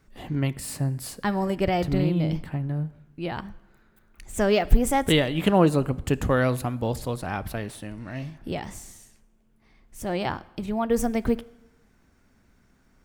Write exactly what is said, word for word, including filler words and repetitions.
It makes sense. I'm only good at doing me, it. Kind of. Yeah. So yeah, presets. But yeah, you can always look up tutorials on both those apps, I assume, right? Yes. So yeah, if you want to do something quick